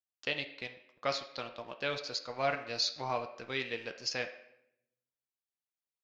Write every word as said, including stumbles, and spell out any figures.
Denikin on kasutanud oma teostes ka Varnjas vohavate võilillede seent.